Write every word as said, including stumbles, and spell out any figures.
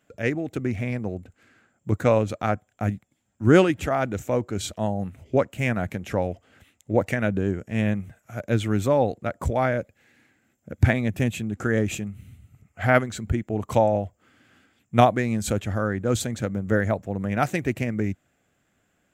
able to be handled because I, I really tried to focus on what can I control, what can I do. And as a result, that quiet, that paying attention to creation, having some people to call, not being in such a hurry, those things have been very helpful to me. And I think they can be